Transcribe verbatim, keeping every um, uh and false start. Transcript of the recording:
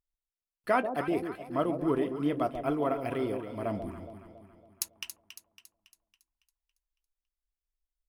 Kad adek mar obuore nie bath alwora ariyo mar Rambulu.